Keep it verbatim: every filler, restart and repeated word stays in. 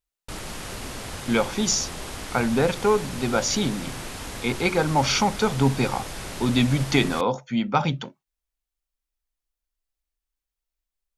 Leur fils, Alberto De Bassigny, est également chanteur d'opéra, au début ténor puis baryton.